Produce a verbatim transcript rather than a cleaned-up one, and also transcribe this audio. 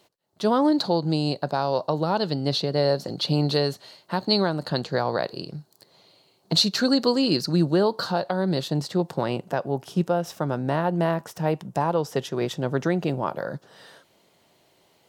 Joellen told me about a lot of initiatives and changes happening around the country already. And she truly believes we will cut our emissions to a point that will keep us from a Mad Max-type battle situation over drinking water.